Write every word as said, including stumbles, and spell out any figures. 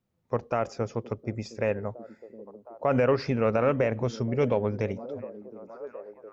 portarselo sotto il pipistrello, quando era uscito dall'albergo subito dopo il delitto.